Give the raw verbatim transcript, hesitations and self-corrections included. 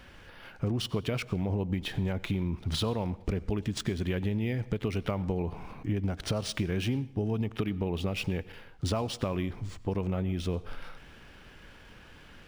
Rusko ťažko mohlo byť nejakým vzorom pre politické zriadenie, pretože tam bol jednak carský režim, pôvodne, ktorý bol značne zaostalý v porovnaní so